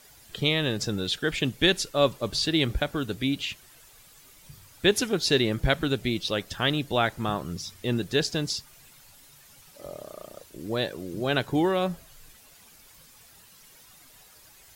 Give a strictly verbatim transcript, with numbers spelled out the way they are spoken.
can, and it's in the description. Bits of obsidian pepper the beach. Bits of obsidian pepper the beach like tiny black mountains. In the distance, uh, Wenakura.